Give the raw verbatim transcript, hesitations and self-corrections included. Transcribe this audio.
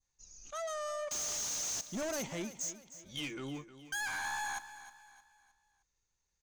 Hello! You know what I hate? You.